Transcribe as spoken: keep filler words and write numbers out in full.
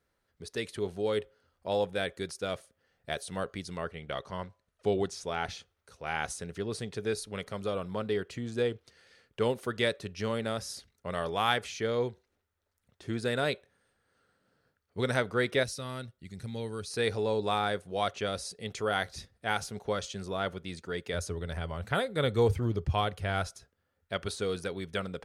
Mistakes to avoid, all of that good stuff at smartpizzamarketing.com forward slash class. And if you're listening to this when it comes out on Monday or Tuesday, don't forget to join us on our live show Tuesday night. We're going to have great guests on. You can come over, say hello live, watch us, interact, ask some questions live with these great guests that we're going to have on. Kind of going to go through the podcast episodes that we've done in the